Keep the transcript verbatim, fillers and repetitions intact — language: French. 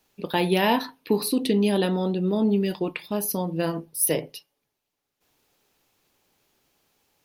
Braillard pour soutenir l'amendement numéro trois cent vingt-sept.